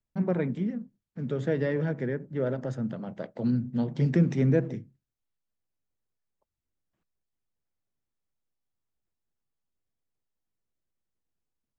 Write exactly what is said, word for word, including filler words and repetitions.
en Barranquilla. Entonces allá ibas a querer llevarla para Santa Marta. ¿Cómo? No, ¿quién te entiende a ti?